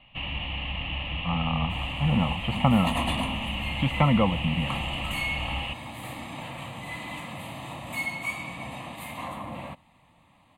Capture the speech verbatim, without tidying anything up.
Uh, I don't know, just kind of, just kind of go with me here.